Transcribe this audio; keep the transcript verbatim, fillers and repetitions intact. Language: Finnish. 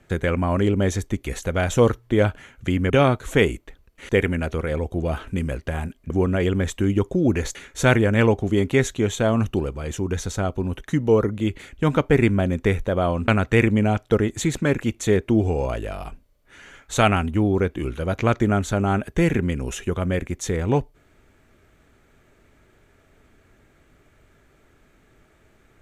Asetelma on ilmeisesti kestävää sorttia, viime Dark Fate. Terminator-elokuva nimeltään vuonna ilmestyi jo kuudes. Sarjan elokuvien keskiössä on tulevaisuudessa saapunut kyborgi, jonka perimmäinen tehtävä on sana Terminaattori, siis merkitsee tuhoajaa. Sanan juuret yltävät latinan sanaan terminus, joka merkitsee loppu.